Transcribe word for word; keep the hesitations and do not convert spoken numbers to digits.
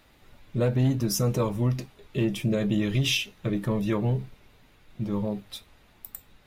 L'abbaye de Saint-Erwoult est une abbaye riche avec environ de rente.